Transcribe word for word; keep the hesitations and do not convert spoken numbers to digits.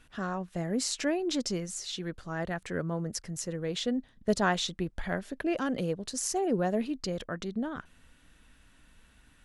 "How very strange it is," she replied after a moment's consideration, "that I should be perfectly unable to say whether he did or did not."